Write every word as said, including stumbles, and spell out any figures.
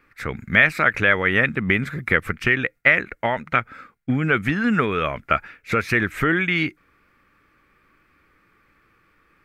Så masser af clairvoyante mennesker kan fortælle alt om dig, uden at vide noget om dig. Så selvfølgelig